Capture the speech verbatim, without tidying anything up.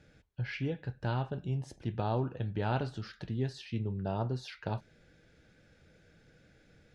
Aschia cattavan ins pli baul en biaras ustrias schi numnadas scaf.